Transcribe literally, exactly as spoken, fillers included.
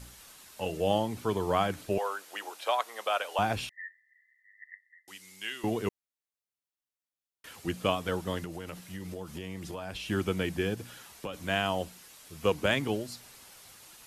along for the ride for. We were talking about it last year. We knew it. We thought they were going to win a few more games last year than they did, but now the Bengals